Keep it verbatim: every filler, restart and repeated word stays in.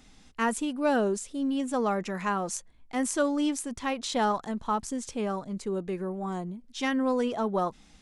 As he grows, he needs a larger house, and so leaves the tight shell and pops his tail into a bigger one, generally a whelp.